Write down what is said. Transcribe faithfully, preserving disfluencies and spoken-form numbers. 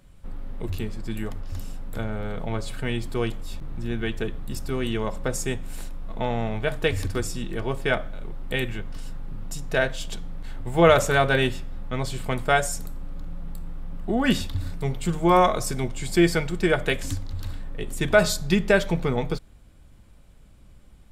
Ok, c'était dur. Euh, on va supprimer l'historique. Delete by type history. On va repasser en vertex cette fois-ci et refaire edge detached. Voilà, ça a l'air d'aller. Maintenant, si je prends une face. Oui. Donc tu le vois, c'est donc tu sélectionnes tous tes vertex. Et c'est pas détache component parce